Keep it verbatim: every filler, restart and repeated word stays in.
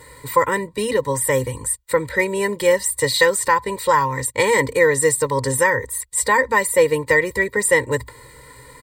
For unbeatable savings, from premium gifts to show-stopping flowers and irresistible desserts, start by saving thirty-three percent with